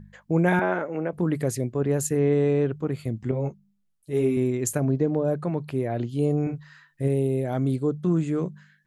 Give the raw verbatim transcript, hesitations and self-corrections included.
Una, una publicación podría ser, por ejemplo, eh, está muy de moda como que alguien, eh, amigo tuyo,